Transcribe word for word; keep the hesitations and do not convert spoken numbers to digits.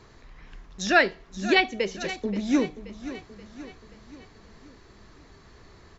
джой я тебя сейчас убью